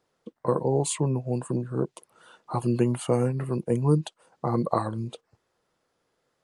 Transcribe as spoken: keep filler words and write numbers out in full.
are also known from Europe, having been found from England and Ireland.